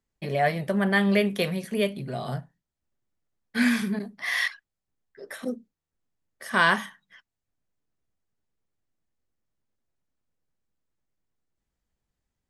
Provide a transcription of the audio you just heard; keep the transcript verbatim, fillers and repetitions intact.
อีกแล้วยังต้องมานั่งเล่นเกมให้เครียดอีกเหรอเขาค่ะ